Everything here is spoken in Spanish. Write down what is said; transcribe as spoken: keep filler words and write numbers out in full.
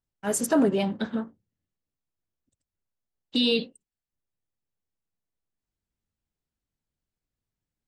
Ah, eso está muy bien. Ajá. Y